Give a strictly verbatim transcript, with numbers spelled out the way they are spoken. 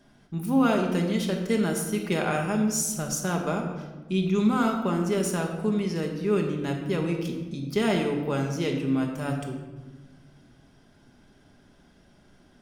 Mvua itanyesha tena siku ya Alhamisi saa saba, Ijumaa kuanzia saa kumi za jioni na pia wiki ijayo kuanzia Jumatatu.